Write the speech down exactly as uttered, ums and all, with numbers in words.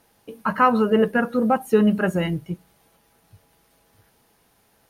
a causa delle perturbazioni presenti.